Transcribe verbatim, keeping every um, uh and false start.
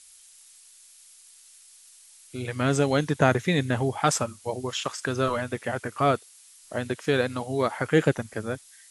لماذا وأنتِ تعرفين أنه حصل وهو الشخص كذا وعندِك اعتقاد وعندِك فعل أنه هو حقيقةً كذا؟